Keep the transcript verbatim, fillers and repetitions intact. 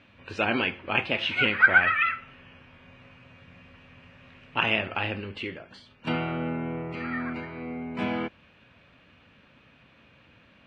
because I might, I actually can't cry. I have, I have no tear ducts.